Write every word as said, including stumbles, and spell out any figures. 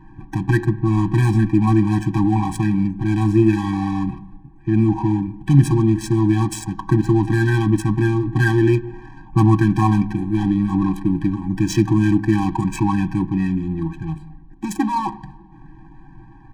tá prejazd tých mladých hráčov, tá vôľa sa im preraziť a jednoducho, to by som od nich chcel viac, ako keby som bol tréner, aby sa pre, prejavili, lebo ten talent ja vidím obrovský u tých, u tie šikovné ruky a korčovania to úplne nie je už teraz.